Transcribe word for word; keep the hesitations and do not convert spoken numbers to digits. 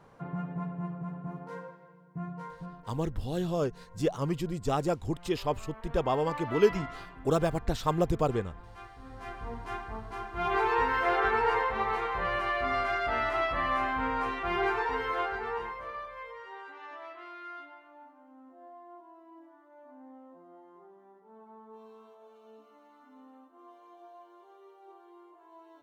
আমার ভয় হয় যে আমি যদি যা যা ঘটছে সব সত্যিটা বাবা মাকে বলে দিই, ওরা ব্যাপারটা সামলাতে পারবে না।